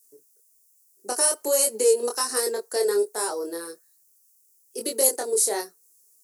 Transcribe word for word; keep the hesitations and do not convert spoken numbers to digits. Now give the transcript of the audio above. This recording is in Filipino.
baka pwedeng makahanap ka ng tao na ibibenta mo siya